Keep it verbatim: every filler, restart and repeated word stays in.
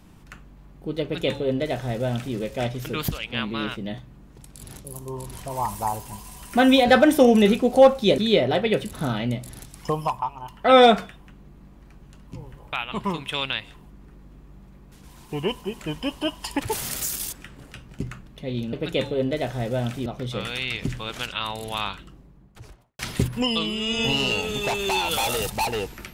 กูจะไปเก็บปืนได้จากใครบ้างที่อยู่ใกล้ๆที่สุดดูสวยงามมากสินะมันดูสว่างได้ครับมันมีอันดับเบิลซูมเนี่ยที่กูโคตรเกลียดที่ไร้ประโยชน์ชิบหายเนี่ยซูมสองครั้งนะเออป่าลองซูมโชว์หน่อยดึ๊ดดึ๊ดดึ๊ดดึ๊ดดึ๊ดใครยิงไปเก็บปืนได้จากใครบ้างที่ล็อกเฉยเฮ้ยเบิร์ดมันเอาว่ะนี่จับตาบาเลตบาเลต